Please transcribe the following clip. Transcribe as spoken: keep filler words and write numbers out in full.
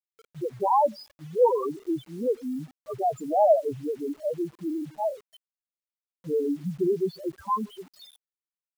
that God's word is written, or God's law is written in every human heart. And he gave us a conscience.